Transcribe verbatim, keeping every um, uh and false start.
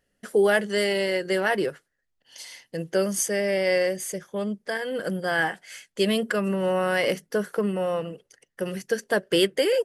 jugar de, de varios. Entonces se juntan, onda, tienen como estos como, como estos tapetes